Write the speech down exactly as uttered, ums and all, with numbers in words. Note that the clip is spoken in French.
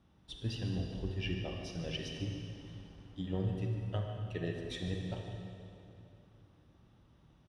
Spécialement protégé par Sa Majesté, il en était un qu'elle affectionnait partout.